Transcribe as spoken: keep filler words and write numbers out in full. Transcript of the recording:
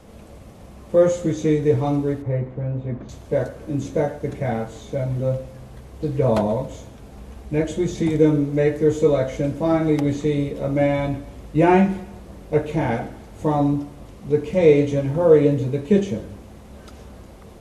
First we see the hungry patrons expect, inspect the cats and the, the dogs. Next we see them make their selection. Finally we see a man yank a cat from the cage and hurry into the kitchen.